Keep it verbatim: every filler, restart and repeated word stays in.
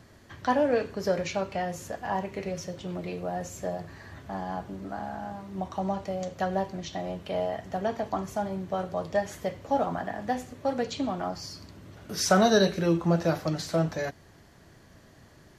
قرار گزارش ها که از ارگ ریاست جمهوری و از مقامات دولت میشنویم که دولت افغانستان این بار با دست پر آمده. دست پر به چی معناست؟ سند داره که حکومت افغانستان تا